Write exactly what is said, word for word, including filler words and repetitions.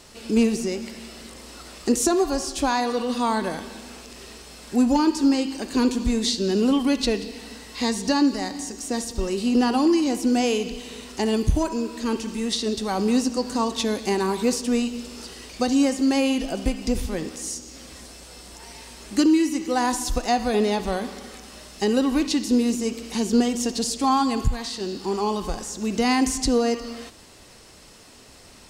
music, and some of us try a little harder. We want to make a contribution, and Little Richard has done that successfully. He not only has made an important contribution to our musical culture and our history, but he has made a big difference. Good music lasts forever and ever, and Little Richard's music has made such a strong impression on all of us. We dance to it.